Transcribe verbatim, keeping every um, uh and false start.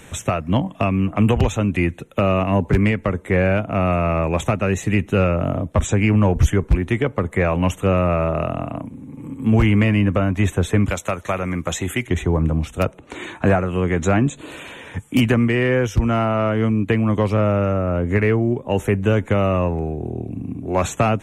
Estat, no? En, en doble sentit. Eh, el primer perquè eh, l'Estat ha decidit eh, perseguir una opció política, perquè el nostre moviment independentista sempre ha estat clarament pacífic, i així ho hem demostrat al llarg de tots aquests anys. I també és una, jo entenc una cosa greu, el fet de que l'Estat